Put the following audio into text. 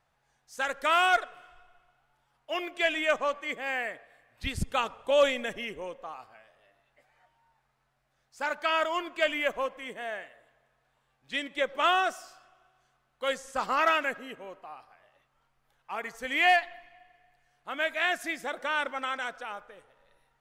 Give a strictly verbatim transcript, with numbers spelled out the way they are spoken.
सरकार उनके लिए होती है जिसका कोई नहीं होता है। सरकार उनके लिए होती है जिनके पास कोई सहारा नहीं होता है। और इसलिए हम एक ऐसी सरकार बनाना चाहते हैं